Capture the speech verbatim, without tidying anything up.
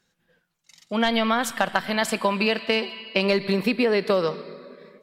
Un año más, Cartagena se convierte en el principio de todo,